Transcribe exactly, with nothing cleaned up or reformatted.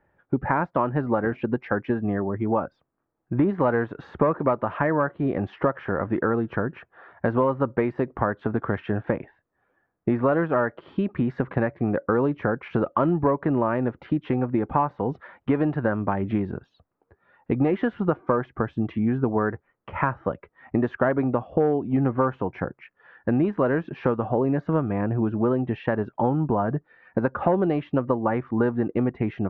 who passed on his letters to the churches near where he was. These letters spoke about the hierarchy and structure of the early church, as well as the basic parts of the Christian faith. These letters are a key piece of connecting the early church to the unbroken line of teaching of the apostles given to them by Jesus. Ignatius was the first person to use the word Catholic in describing the whole universal church, and these letters show the holiness of a man who was willing to shed his own blood as a culmination of the life lived in imitation of